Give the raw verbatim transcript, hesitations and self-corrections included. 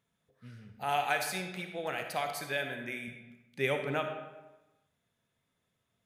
Mm-hmm. Uh, I've seen people when I talk to them and they, they open up